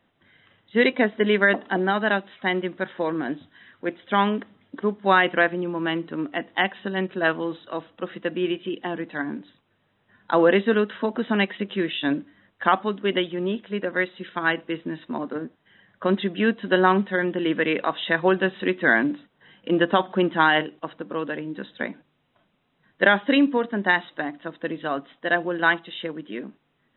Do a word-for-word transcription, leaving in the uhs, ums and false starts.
Zurich has delivered another outstanding performance with strong group-wide revenue momentum at excellent levels of profitability and returns. Our resolute focus on execution, coupled with a uniquely diversified business model, contribute to the long-term delivery of shareholders' returns in the top quintile of the broader industry. There are three important aspects of the results that I would like to share with you.